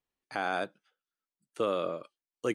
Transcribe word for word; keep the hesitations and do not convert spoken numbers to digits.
at the like